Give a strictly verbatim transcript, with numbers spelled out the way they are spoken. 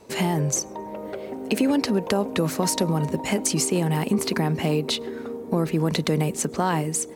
hands. If you want to adopt or foster one of the pets you see on our Instagram page, or if you want to donate supplies,